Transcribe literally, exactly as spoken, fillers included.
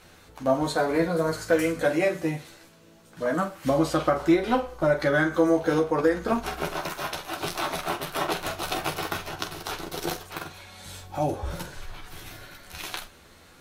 Vamos a abrirlo, nada más que está bien caliente. Bueno, vamos a partirlo para que vean cómo quedó por dentro. Oh.